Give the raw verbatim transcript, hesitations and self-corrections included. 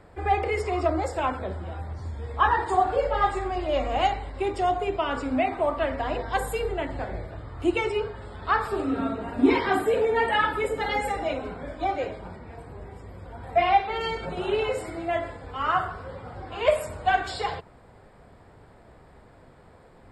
Preparatory stage हमने start कर दिया। और अब चौथी पांचवी में ये है कि चौथी पांचवी में टोटल टाइम अस्सी मिनट का रहेगा। ठीक है जी। अब सुनिए, ये अस्सी मिनट आप किस तरह से देंगे, ये देखिए पहले तीस मिनट आप इस कक्षा